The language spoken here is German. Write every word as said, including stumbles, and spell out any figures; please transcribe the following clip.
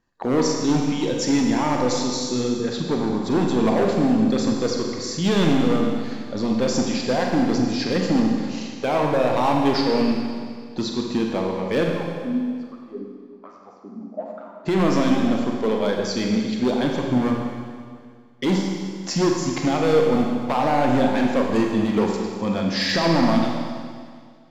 groß irgendwie erzählen, ja, das ist äh, der Super Bowl wird so und so laufen und das und das wird passieren, äh, also und das sind die Stärken, das sind die Schwächen. Darüber haben wir schon diskutiert, darüber werden wir diskutieren. Also das wird ein Thema sein in der Footballerei, deswegen, ich will einfach nur, ich ziehe jetzt die Knarre und baller hier einfach wild in die Luft und dann schauen wir mal.